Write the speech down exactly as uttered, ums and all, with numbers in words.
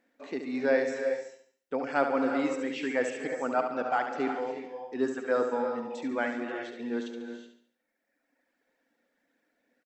Okay, if you guys don't have one of these, make sure you guys pick one up in the back table. It is available in two languages, English